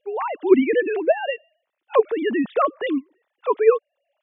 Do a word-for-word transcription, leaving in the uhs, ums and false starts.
What are you gonna do about it? Hopefully you do something. Hopefully you'll